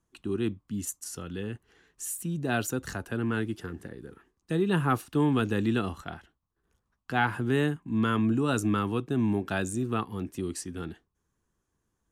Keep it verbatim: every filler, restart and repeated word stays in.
دوره بیست ساله سی درصد خطر مرگ کمتری دارن. دلیل هفتم و دلیل آخر، قهوه مملو از مواد مغذی و آنتی اکسیدانه.